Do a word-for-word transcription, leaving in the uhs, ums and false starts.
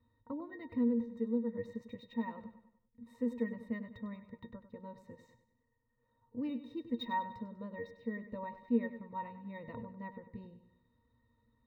A woman had come in to deliver her sister's child, sister in a sanatorium for tuberculosis. We'd keep the child until the mother is cured, though I fear, from what I hear, that will never be.